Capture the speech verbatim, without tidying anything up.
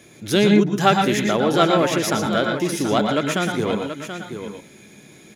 जंय बुध्दाक दिश्टावो जालो अशें सांगतात ती सुवात लक्षांत घेवप.